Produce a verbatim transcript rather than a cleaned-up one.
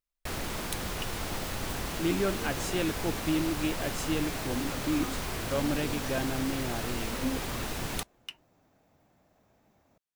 Milion achiel kopim gi achiel kuom abich romre gi gana mia ariyo.